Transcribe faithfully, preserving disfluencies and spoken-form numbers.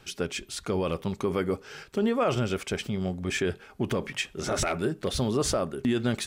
stać z koła ratunkowego, to nieważne, że wcześniej mógłby się utopić. Zasady to są zasady. Jednak